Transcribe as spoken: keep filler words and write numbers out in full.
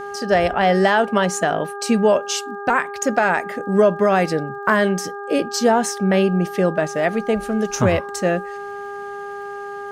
Today, I allowed myself to watch back-to-back Rob Brydon, and it just made me feel better. Everything from the trip oh. to